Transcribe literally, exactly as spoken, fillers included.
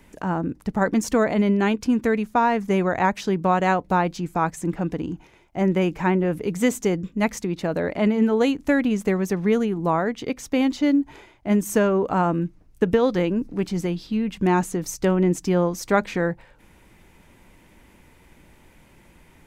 um, department store. And in nineteen thirty-five, they were actually bought out by G. Fox and Company. And they kind of existed next to each other. And in the late thirties, there was a really large expansion. And so um, the building, which is a huge, massive stone and steel structure,